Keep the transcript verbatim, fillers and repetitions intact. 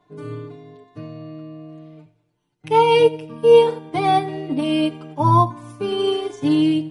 Kijk, hier ben ik op visite.